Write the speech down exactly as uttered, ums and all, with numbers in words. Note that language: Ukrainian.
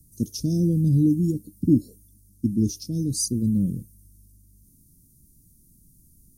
стирчало на голові, як пух, і блищало сивиною.